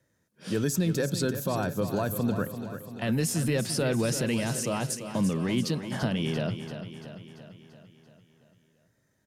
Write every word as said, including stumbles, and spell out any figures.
You're listening You're to listening episode five of Life on the Brink. And this is the episode we're setting our sights on the Regent Honeyeater.